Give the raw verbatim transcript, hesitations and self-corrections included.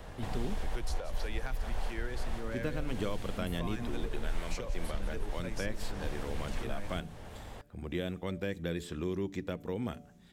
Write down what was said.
itu. Kita akan menjawab pertanyaan itu dengan mempertimbangkan konteks dari Roma delapan, kemudian konteks dari seluruh kitab Roma,